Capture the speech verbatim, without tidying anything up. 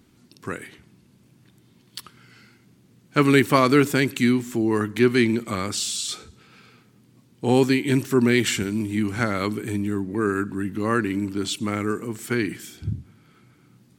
Pray. Heavenly Father, thank you for giving us all the information you have in your word regarding this matter of faith.